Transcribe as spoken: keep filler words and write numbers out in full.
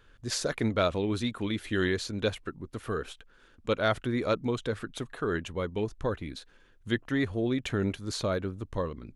The second battle was equally furious and desperate with the first, but after the utmost efforts of courage by both parties, victory wholly turned to the side of the Parliament.